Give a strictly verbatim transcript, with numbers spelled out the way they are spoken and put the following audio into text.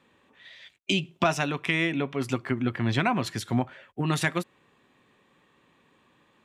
Y pasa lo que, lo, pues, lo que, lo que mencionamos, que es como uno se acostumbra